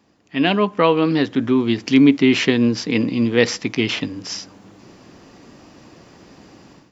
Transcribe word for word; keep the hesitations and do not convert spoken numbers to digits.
Another problem has to do with limitations in investigations.